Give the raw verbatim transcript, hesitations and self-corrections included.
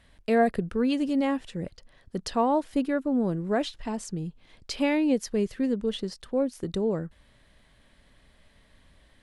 Ere I could breathe again after it, the tall figure of a woman rushed past me, tearing its way through the bushes towards the door.